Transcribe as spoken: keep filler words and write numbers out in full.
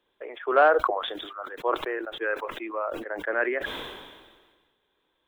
insular, como Centro Nacional de Deporte, la Ciudad Deportiva Gran Canaria.